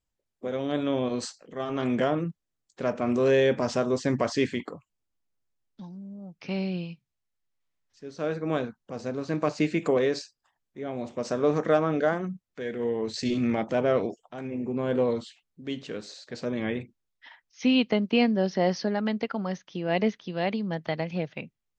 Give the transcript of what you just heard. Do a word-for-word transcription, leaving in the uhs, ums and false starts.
Fueron en los Run and Gun, tratando de pasarlos en Pacífico. Oh, ok. Si tú sabes cómo es, pasarlos en Pacífico es, digamos, pasarlos Run and Gun, pero sin matar a, a ninguno de los bichos que salen ahí. Sí, te entiendo. O sea, es solamente como esquivar, esquivar y matar al jefe.